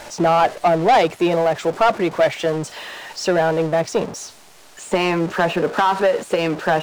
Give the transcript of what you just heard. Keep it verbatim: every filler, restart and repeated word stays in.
It's not unlike the intellectual property questions surrounding vaccines. Same pressure to profit, same pressure